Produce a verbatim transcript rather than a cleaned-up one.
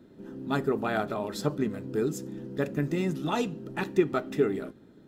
microbiota or supplement pills that contains live active bacteria